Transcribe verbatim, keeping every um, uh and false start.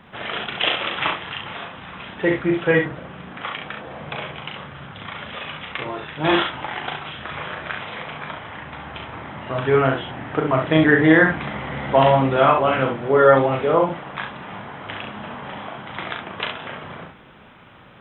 Take a piece of paper. So like that. So I'm doing is put my finger here, following the outline of where I want to go.